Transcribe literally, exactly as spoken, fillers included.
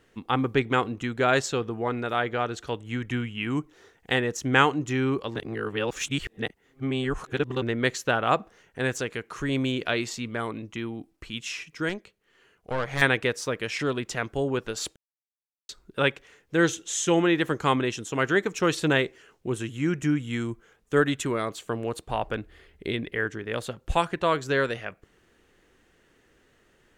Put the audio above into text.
I'm a big Mountain Dew guy, so the one that I got is called You Do You, and it's Mountain Dew, and they mix that up, and it's like a creamy, icy Mountain Dew peach drink. Or Hannah gets like a Shirley Temple with a sp- like there's so many different combinations. So my drink of choice tonight was a You Do You thirty-two ounce from What's Poppin' in Airdrie. They also have pocket dogs there. They have